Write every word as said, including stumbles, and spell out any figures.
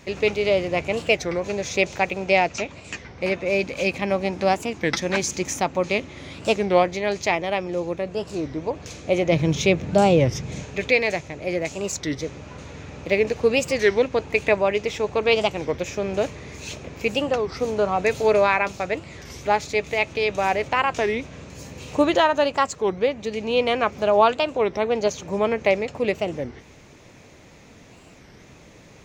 নীল পেন্টির এই যে দেখেন পেছনেও কিন্তু শেপ কাটিং দেওয়া আছে, এই যে এইখানেও কিন্তু আছে পেছনে স্টিক সাপোর্টের। এ কিন্তু অরিজিনাল চায়নার, আমি লোগোটা দেখিয়ে দেবো। এই যে দেখেন শেপ দেওয়াই আছে, একটু টেনে দেখেন। এই যে দেখেন স্ট্রেচেবল, এটা কিন্তু খুবই স্ট্রেচেবল, প্রত্যেকটা বডিতে শো করবে। এই যে দেখেন কত সুন্দর ফিটিংটাও সুন্দর হবে, পরেও আরাম পাবেন। প্লাস শেপটা একেবারে তাড়াতাড়ি খুবই তাড়াতাড়ি কাজ করবে। যদি নিয়ে নেন আপনারা অল টাইম পরে থাকবেন, জাস্ট ঘুমানোর টাইমে খুলে ফেলবেন।